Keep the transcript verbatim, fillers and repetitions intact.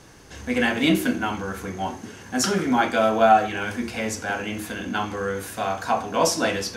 We can have an infinite number if we want. And some of you might go, well, you know, who cares about an infinite number of uh, coupled oscillators?